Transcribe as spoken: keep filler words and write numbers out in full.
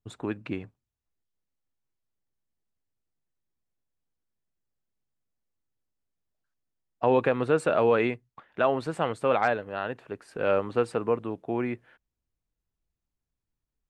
وسكويد جيم. هو كان مسلسل، هو ايه؟ لا هو مسلسل على مستوى العالم يعني، نتفليكس، آه، مسلسل برضو كوري.